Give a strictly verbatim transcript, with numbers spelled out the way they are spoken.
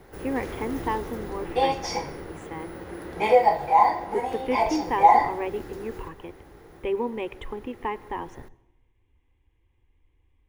Here are ten thousand more francs, he said. With the fifteen thousand already in your pocket, they will make twenty-five thousand.